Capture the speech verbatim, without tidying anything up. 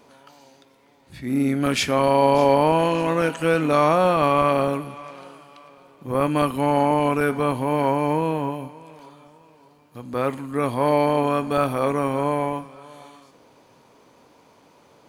في مشارق الأرض ومغاربها وبرها وبحرها